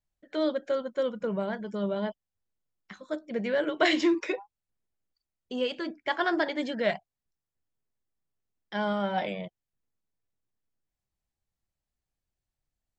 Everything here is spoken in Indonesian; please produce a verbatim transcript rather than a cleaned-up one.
Betul betul betul betul banget betul banget. Aku kok tiba-tiba lupa juga. Iya itu, Kakak nonton itu juga? Oh iya.